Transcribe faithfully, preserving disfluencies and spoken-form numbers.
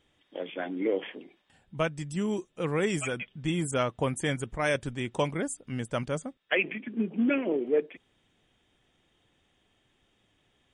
was unlawful. But did you raise uh, these uh, concerns prior to the Congress, Mister Mtasa? I didn't know that